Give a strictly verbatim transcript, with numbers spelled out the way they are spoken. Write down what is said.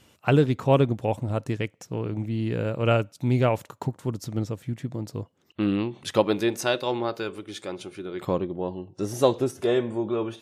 alle Rekorde gebrochen hat direkt so irgendwie äh, oder mega oft geguckt wurde, zumindest auf YouTube und so. Mhm. Ich glaube, in dem Zeitraum hat er wirklich ganz schön viele Rekorde gebrochen. Das ist auch das Game, wo, glaube ich,